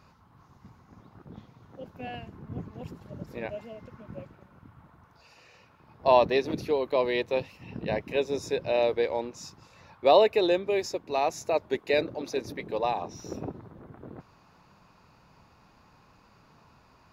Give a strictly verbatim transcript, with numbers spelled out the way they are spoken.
Of uh, worstelen, dus ja. Daar zal het ook nog bij komen. Oh, deze moet je ook al weten. Ja, Chris is uh, bij ons. Welke Limburgse plaats staat bekend om zijn speculaas?